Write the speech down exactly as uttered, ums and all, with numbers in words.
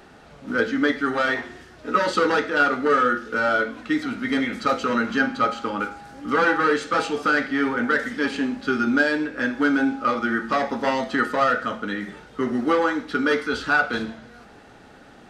As you make your way, I'd also like to add a word. Uh, Keith was beginning to touch on it, and Jim touched on it. Very, very special thank you and recognition to the men and women of the Ripalpa Volunteer Fire Company who were willing to make this happen